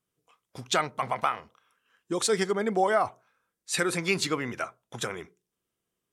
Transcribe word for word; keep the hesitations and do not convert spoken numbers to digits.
국장 빵빵빵. 역사 개그맨이 뭐야? 새로 생긴 직업입니다, 국장님.